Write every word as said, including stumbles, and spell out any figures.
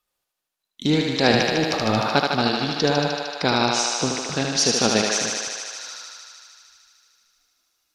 Irgendein Opa hat mal wieder Gas und Bremse verwechselt.